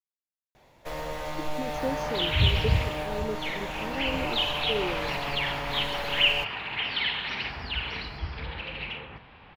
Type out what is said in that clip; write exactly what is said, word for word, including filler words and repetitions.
Its nutrition can visit almost entirely exterior.